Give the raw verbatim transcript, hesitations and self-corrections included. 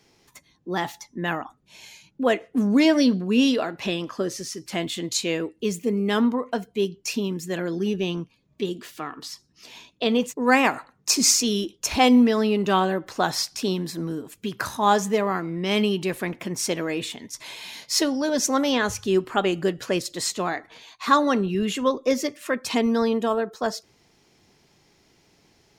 left Merrill. What really we are paying closest attention to is the number of big teams that are leaving big firms. And it's rare to see ten million dollars plus teams move because there are many different considerations. So Louis, let me ask you, probably a good place to start. How unusual is it for ten million dollars plus?